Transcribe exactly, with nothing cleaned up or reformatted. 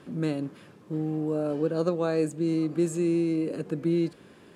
men who uh, would otherwise be busy at the beach